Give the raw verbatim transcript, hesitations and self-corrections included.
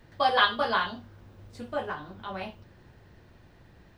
เปิดหลังเปิดหลังชุดเปิดหลังเอาไหม